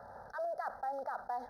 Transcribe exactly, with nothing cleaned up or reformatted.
อ่ะมึงกลับไปมึงกลับไป